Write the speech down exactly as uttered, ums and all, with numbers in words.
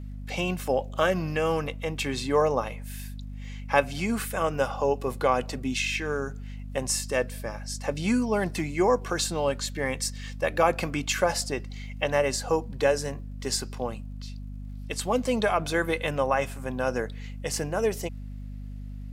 painful unknown enters your life, have you found the hope of God to be sure and steadfast? Have you learned through your personal experience that God can be trusted and that his hope doesn't disappoint? It's one thing to observe it in the life of another. It's another thing